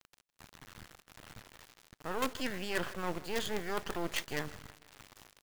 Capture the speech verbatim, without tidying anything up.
Руки вверх, но где живет ручки?